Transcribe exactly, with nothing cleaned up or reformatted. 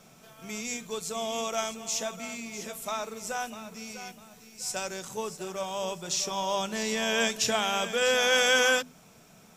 میگذارم شبیه فرزندی سر خود را به شانه کعبه.